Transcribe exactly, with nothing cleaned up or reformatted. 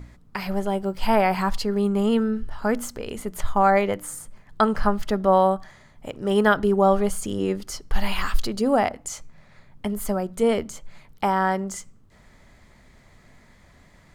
I was like, okay, I have to rename Heartspace. It's hard. It's uncomfortable. It may not be well received, but I have to do it. And so I did. And